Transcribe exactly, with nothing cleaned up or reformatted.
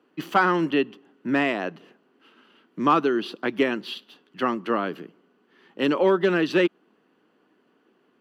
founded MAD, Mothers Against Drunk Driving, an organization